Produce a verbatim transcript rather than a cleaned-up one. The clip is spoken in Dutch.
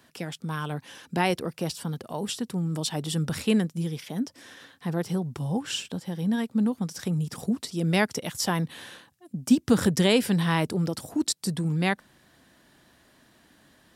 kerstmaler bij het Orkest van het Oosten. Toen was hij dus een beginnend dirigent. Hij werd heel boos, dat herinner ik me nog, want het ging niet goed. Je merkte echt zijn diepe gedrevenheid om dat goed te doen. Merk...